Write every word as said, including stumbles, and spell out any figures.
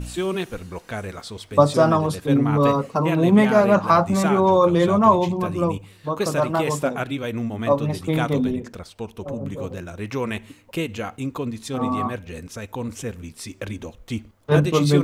per bloccare la sospensione delle fermate e alleviare il disagio causato ai cittadini. Questa richiesta arriva in un momento delicato per il trasporto pubblico della regione, che è già in condizioni di emergenza e con servizi ridotti. La decisione